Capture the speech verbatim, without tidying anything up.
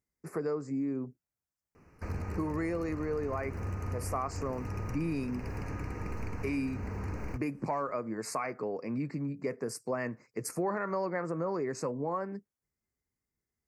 for those of you who really, really like testosterone being a big part of your cycle, and you can get this blend. It's four hundred milligrams a milliliter. So one